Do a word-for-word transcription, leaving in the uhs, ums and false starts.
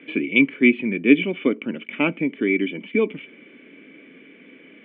increasing the digital footprint of content creators and field professionals